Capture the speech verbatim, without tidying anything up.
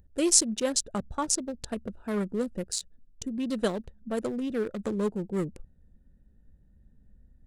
They suggest a possible type of hieroglyphics to be developed by the leader of the local group.